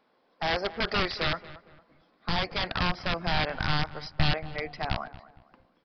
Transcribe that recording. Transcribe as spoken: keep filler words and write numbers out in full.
As a producer, Hyken also had an eye for spotting new talent.